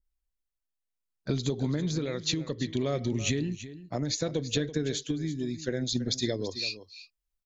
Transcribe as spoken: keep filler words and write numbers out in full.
Els documents de l'Arxiu Capitolà d'Urgell han estat objecte d'estudi de diferents investigadors.